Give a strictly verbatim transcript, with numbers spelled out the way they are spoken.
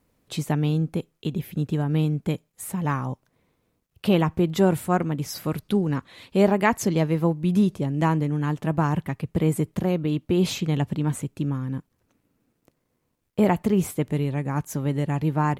decisamente e definitivamente Salao, che è la peggior forma di sfortuna, e il ragazzo li aveva ubbiditi andando in un'altra barca che prese tre bei pesci nella prima settimana. Era triste per il ragazzo vedere arrivare